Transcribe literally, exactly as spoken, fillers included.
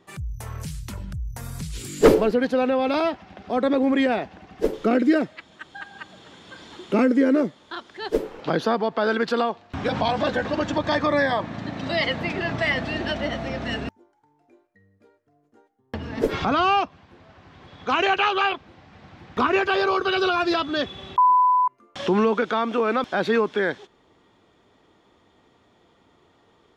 Mercedes चलाने वाला auto में घूम रहा है। काट दिया काट दिया ना आपका भाई साहब। आप पैदल भी चलाओ, ये बार बार झटकों में चुपक काय कर रहे हैं आप? तो ऐसे करते हैं, ऐसे करते हैं, ऐसे करते हैं। हेलो, गाड़ी हटाओ सर, गाड़ी हटाइए, रोड पे कैसे लगा दिया आपने? तुम लोग के काम जो है ना ऐसे ही होते हैं।